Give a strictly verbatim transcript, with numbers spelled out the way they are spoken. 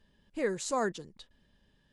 Here, Sergeant.